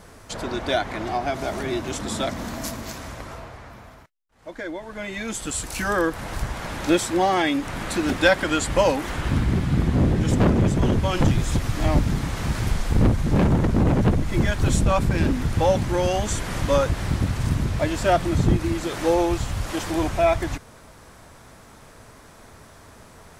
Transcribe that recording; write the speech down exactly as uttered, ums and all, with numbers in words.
To the deck, and I'll have that ready in just a second. Okay, what we're going to use to secure this line to the deck of this boat, just one of these little bungees. Now, you can get this stuff in bulk rolls, but I just happen to see these at Lowe's, just a little package.